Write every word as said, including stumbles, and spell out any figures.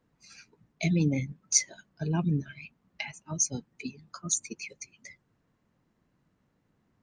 Eminent alumni has also been constituted.